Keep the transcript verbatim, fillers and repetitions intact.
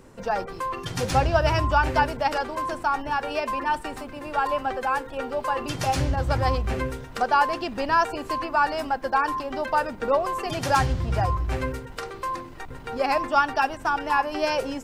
जाएगी। तो बड़ी और अहम जानकारी देहरादून से सामने आ रही है। बिना सीसीटीवी वाले मतदान केंद्रों पर भी पैनी नजर रहेगी। बता दें कि बिना सीसीटीवी वाले मतदान केंद्रों पर ड्रोन से निगरानी की जाएगी। यह अहम जानकारी सामने आ रही है।